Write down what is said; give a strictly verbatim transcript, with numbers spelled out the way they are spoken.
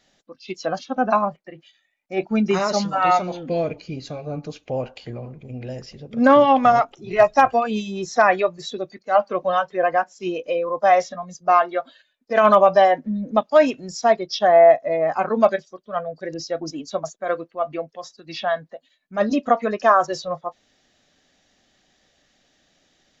sporcizia lasciata da altri. E quindi Ah, sono, che insomma, sono mh, sporchi, sono tanto sporchi loro, gli inglesi no, soprattutto, ma molto in molto realtà sporchi. poi, sai, io ho vissuto più che altro con altri ragazzi europei, se non mi sbaglio, però no, vabbè, mh, ma poi mh, sai che c'è, eh, a Roma per fortuna non credo sia così, insomma, spero che tu abbia un posto decente, ma lì proprio le case sono fatte